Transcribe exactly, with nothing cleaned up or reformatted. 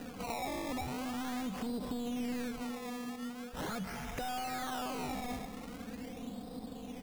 حتى